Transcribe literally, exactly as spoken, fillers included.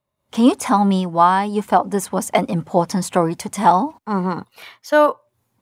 Can you tell me why you felt this was an important story to tell? Mm-hmm. So,